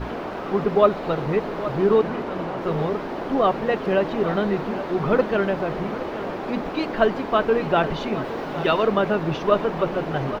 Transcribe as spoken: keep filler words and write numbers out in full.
Football स्पर्धेत विरोधी संघासमोर तू आपल्या खेळाची रणनीती उघड करण्यासाठी इतकी खालची पातळी गाठशील यावर माझा विश्वासच बसत नाही।